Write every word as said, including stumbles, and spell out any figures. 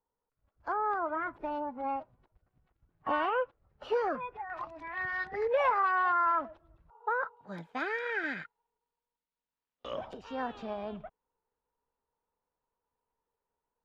Oh, my favorite. Eh? No! What was that? It's your turn.